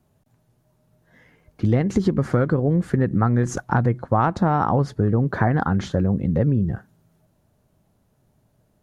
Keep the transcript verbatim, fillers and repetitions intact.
Die ländliche Bevölkerung findet mangels adäquater Ausbildung keine Anstellung in der Mine.